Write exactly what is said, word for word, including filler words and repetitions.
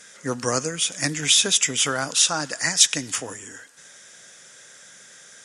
Your brothers and your sisters are outside asking for you.